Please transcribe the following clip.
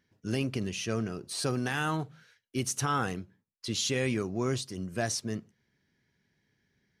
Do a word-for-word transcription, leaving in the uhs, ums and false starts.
Link in the show notes. So now it's time to share your worst investment